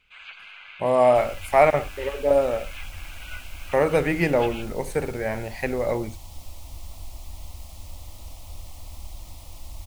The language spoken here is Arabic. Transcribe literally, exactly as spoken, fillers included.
هو فعلا القرار ده القرار ده بيجي لو الأسر يعني حلوة قوي.